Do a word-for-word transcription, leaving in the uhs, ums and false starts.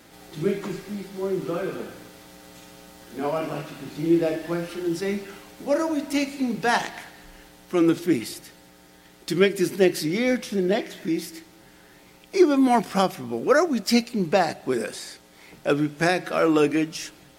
to make this piece more enjoyable. Now I'd like to continue that question and say, what are we taking back from the feast to make this next year to the next feast even more profitable? What are we taking back with us as we pack our luggage